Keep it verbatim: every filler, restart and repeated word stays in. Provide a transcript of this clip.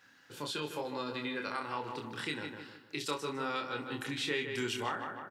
van Silvan, uh, die hij net aanhaalde te beginnen. Is dat een, uh, een, een cliché dus waar?